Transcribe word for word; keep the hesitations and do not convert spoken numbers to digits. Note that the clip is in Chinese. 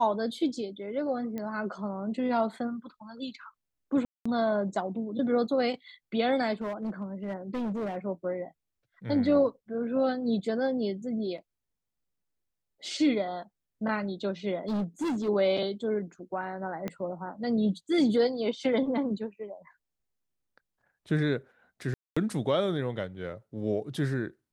好的去解决这个问题的话，可能就要分不同的立场、不同的角度。就比如说，作为别人来说，你可能是人；对你自己来说不是人。那你就比如说，你觉得你自己是人，那你就是人。以自己为就是主观的来说的话，那你自己觉得你是人，那你就是人。就是只是很主观的那种感觉。我就是